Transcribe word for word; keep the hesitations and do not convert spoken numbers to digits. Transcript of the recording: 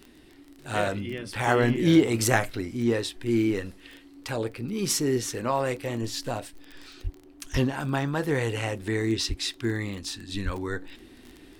um, yeah, E S P, parent, yeah. e, exactly, E S P and telekinesis and all that kind of stuff. And my mother had had various experiences, you know, where